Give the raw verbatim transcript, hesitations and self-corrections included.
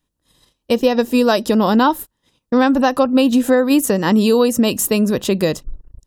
If you ever feel like you're not enough, remember that God made you for a reason, and he always makes things which are good.